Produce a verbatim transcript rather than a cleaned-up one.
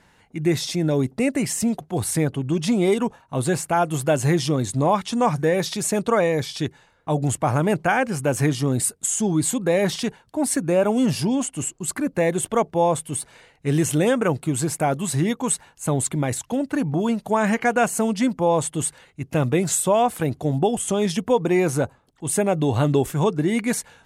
e destina oitenta e cinco por cento do dinheiro aos estados das regiões Norte, Nordeste e Centro-Oeste. Alguns parlamentares das regiões Sul e Sudeste consideram injustos os critérios propostos. Eles lembram que os estados ricos são os que mais contribuem com a arrecadação de impostos e também sofrem com bolsões de pobreza. O senador Randolfo Rodrigues